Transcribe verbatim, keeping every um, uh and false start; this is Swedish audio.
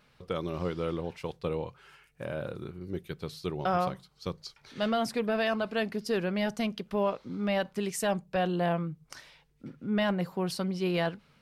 Det är några höjdare eller hotshottare och eh, mycket testosteron ja. som sagt. Så att... Men man skulle behöva ändra på den kulturen. Men jag tänker på med till exempel eh, människor som ger